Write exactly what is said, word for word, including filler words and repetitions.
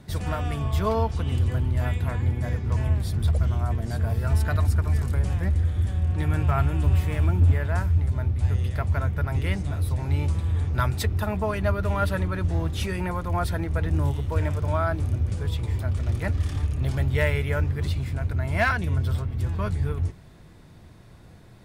Isok naming joke, kundi naman niya turning na reblongin disimsak na nga may nagari. Ang skatang-skatang sampay natin. Ni man banon dong siya mang biara, ni man bito pick up karakter nanggen. Langsung ni namcik tangbo ina ba tunga sani bari bocio ina ba tunga sani bari no ko ina ba tunga ni man bito singsunak nanggen. Ni man dia area on bito singsunak nangya, ni man sosok video ko bito